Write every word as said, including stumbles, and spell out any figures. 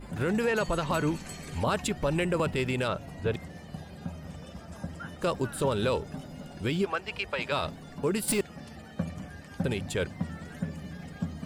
రెండు వేల పదహారు మార్చి పన్నెండవ తేదీన జరిగిన ఉత్సవంలో వెయ్యి మందికి పైగా ఒడిస్సీ ఇచ్చారు.